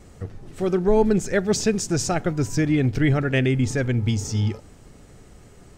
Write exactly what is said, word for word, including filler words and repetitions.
For the Romans, ever since the sack of the city in three hundred eighty-seven B C,